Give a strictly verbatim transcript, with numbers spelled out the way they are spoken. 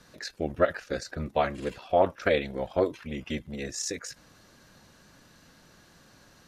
for breakfast combined with hard training will hopefully give me a six